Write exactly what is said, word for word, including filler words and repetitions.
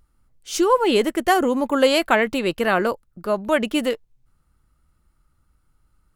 ஷூவ எதுக்குத்தான் ரூமுக்குள்ளேயே கழட்டி வைக்கிறாளோ, கப்படிக்குது.